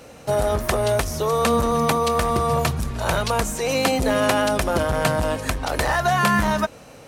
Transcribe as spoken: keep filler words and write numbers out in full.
So I'm a sinner, man. I'll never